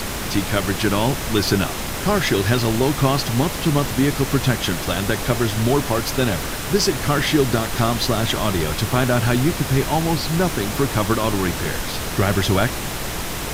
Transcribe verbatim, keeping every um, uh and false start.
T coverage at all? Listen up. CarShield has a low-cost month-to-month vehicle protection plan that covers more parts than ever. Visit carshield.com slash audio to find out how you can pay almost nothing for covered auto repairs. Drivers who act